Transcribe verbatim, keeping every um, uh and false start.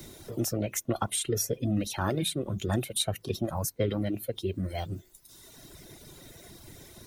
und zunächst nur Abschlüsse in mechanischen und landwirtschaftlichen Ausbildungen vergeben werden.